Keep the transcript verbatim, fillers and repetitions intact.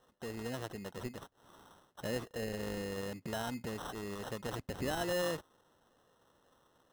te dirás así necesitas, ¿sabes? Eh, en plan, pues, eh, centros especiales,